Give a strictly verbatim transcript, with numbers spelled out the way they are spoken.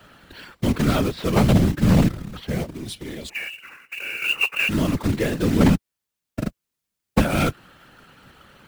ممكن هذا السبب، ممكن الخيار بالنسبة لي ما أنا كنت قاعد أدور